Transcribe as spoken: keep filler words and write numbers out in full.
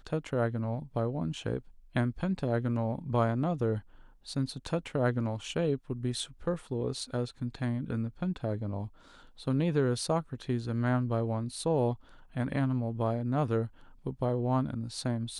tetragonal by one shape and pentagonal by another, since a tetragonal shape would be superfluous as contained in the pentagonal. So neither is Socrates a man by one soul, an animal by another, but by one and the same soul.